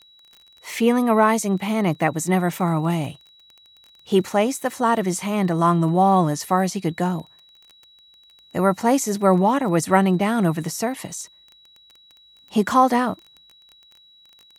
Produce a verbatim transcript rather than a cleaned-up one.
feeling a rising panic that was never far away. He placed the flat of his hand along the wall as far as he could go. There were places where water was running down over the surface. He called out,